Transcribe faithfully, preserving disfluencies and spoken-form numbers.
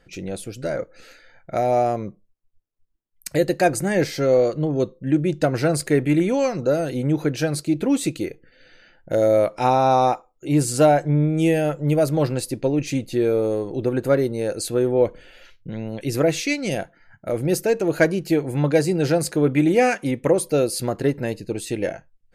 Ничего не осуждаю. Это как, знаешь, ну вот любить там женское белье, да, и нюхать женские трусики, а из-за не, невозможности получить удовлетворение своего извращения, вместо этого ходите в магазины женского белья и просто смотреть на эти труселя.